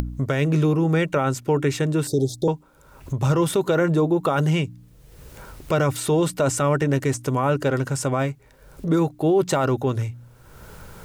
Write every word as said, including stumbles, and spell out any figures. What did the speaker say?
बेंगलुरु में ट्रांसपोर्टेशन जो सिरिश्तो भरोसो करण जोॻो कान्हे, पर अफ़सोस त असां वटि इन खे इस्तेमाल करण खां सवाइ ॿियो को चारो कोन्हे।